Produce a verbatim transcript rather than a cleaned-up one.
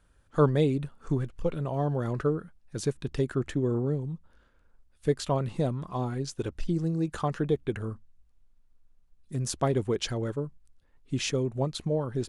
Her maid, who had put an arm round her as if to take her to her room, fixed on him eyes that appealingly contradicted her. In spite of which, however, he showed once more his